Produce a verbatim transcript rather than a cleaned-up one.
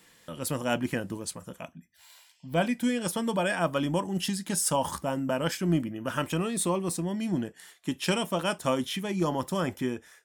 قسمت قبلی که نه دو قسمت قبلی. ولی توی این قسمت ما برای اولین بار اون چیزی که ساختن براش رو میبینیم و همچنان این سوال واسه ما میمونه که چرا فقط تایچی و یاماتو هن که